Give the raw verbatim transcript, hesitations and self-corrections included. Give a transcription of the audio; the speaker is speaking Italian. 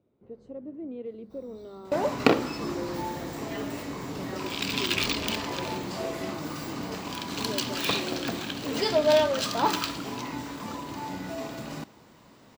Mi piacerebbe venire lì per una... 이게 더 달라고 했다?